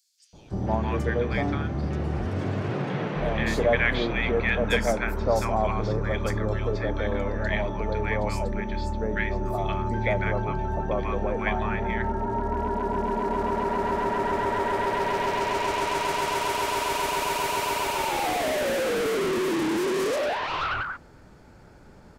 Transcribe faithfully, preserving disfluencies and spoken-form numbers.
longer, longer delay, delay times. And, and you could actually get next path to self-oscillate like a real tape-echo or analog delay will by just raising the uh, feedback level above the white line here.